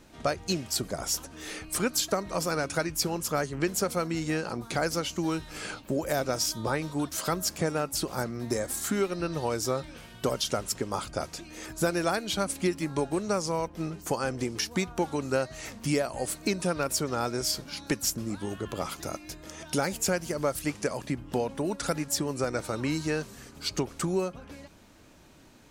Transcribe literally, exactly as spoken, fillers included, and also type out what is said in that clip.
bei ihm zu Gast. Fritz stammt aus einer traditionsreichen Winzerfamilie am Kaiserstuhl, wo er das Weingut Franz Keller zu einem der führenden Häuser Deutschlands gemacht hat. Seine Leidenschaft gilt den Burgundersorten, vor allem dem Spätburgunder, die er auf internationales Spitzenniveau gebracht hat. Gleichzeitig aber pflegt er auch die Bordeaux-Tradition seiner Familie, Struktur,